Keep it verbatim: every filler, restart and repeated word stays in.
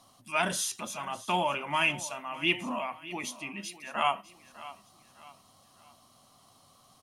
Värska sanatoorium ainsana vibroakustilist teraapiat.